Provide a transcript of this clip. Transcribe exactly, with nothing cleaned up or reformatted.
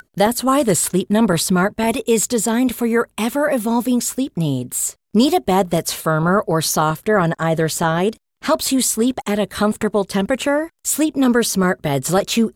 That's why the Sleep Number Smart Bed is designed for your ever-evolving sleep needs. Need a bed that's firmer or softer on either side? Helps you sleep at a comfortable temperature? Sleep Number Smart Beds let you